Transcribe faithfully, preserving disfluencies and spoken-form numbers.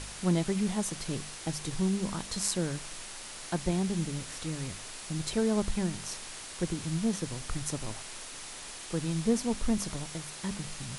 Whenever you hesitate as to whom you ought to serve, abandon the exterior, the material appearance, for the invisible principle. For the invisible principle is everything.